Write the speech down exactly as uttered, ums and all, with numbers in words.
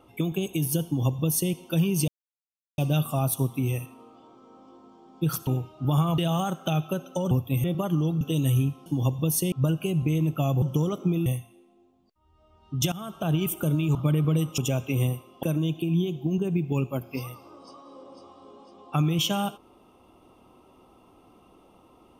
क्योंकि इज़्ज़त मोहब्बत से कहीं ज़्यादा ख़ास होती है। तो वहाँ प्यार, ताकत और होते हैं पर लोग देते नहीं मोहब्बत से, बल्कि बेनकाब दौलत मिले। जहाँ तारीफ करनी हो बड़े बड़े हो जाते हैं, करने के लिए गूंगे भी बोल पड़ते हैं। हमेशा